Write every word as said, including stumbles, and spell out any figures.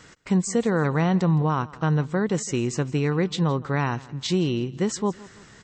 Consider a random walk on the vertices of the original graph G. This will